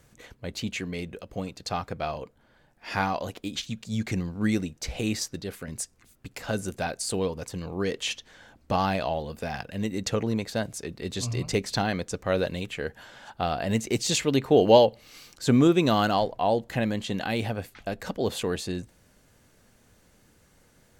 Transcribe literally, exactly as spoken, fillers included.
My teacher made a point to talk about how like it, you, you can really taste the difference because of that soil that's enriched by all of that. And it, it totally makes sense. It, it just, mm-hmm. it takes time. It's a part of that nature. Uh, and it's, it's just really cool. Well, so moving on, I'll, I'll kind of mention, I have a, a couple of sources.